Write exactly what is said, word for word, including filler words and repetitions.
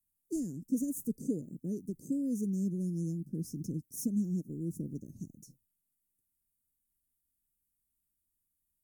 Yeah, because that's the core, right? The core is enabling a young person to somehow have a roof over their head.